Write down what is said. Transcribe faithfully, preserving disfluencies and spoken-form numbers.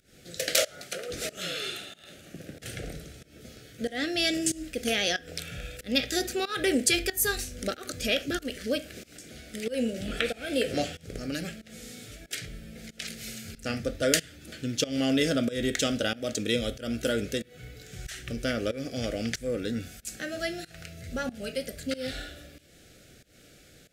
đó men cái thẻ ạ nè thơ thmo đây mình chơi cắt xong bỏ cái thẻ bác mẹ ui ui mù mãi đó niệm bỏ làm này mà tam bật tới nhưng trong màu ní là bây điệp trong trạm bọn chấm riêng ở trăm trần tinh chúng ta lấy ở rộng vừa linh ai mà vậy mà bao mũi đây tập kia